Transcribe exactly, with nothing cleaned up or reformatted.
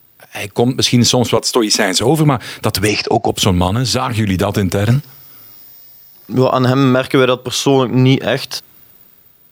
Hij komt misschien soms wat stoïcijns over, maar dat weegt ook op zo'n man. Hè. Zagen jullie dat intern? Ja, aan hem merken wij dat persoonlijk niet echt.